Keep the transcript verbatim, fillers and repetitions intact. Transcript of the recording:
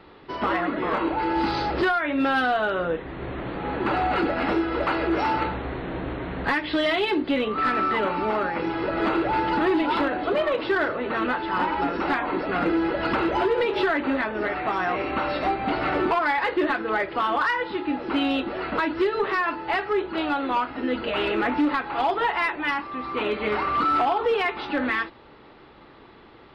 Story mode! Actually, I am getting kind of a bit of worried. Let me make sure, let me make sure, wait, no, not challenge mode, practice mode. Let me make sure I do have the right file. Alright, I do have the right file. As you can see, I do have everything unlocked in the game. I do have all the at master stages, all the extra master